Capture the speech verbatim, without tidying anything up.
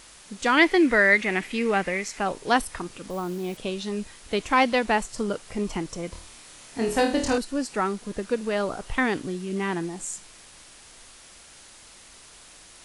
If Jonathan Burge and a few others felt less comfortable on the occasion, they tried their best to look contented, and so the toast was drunk with a goodwill apparently unanimous.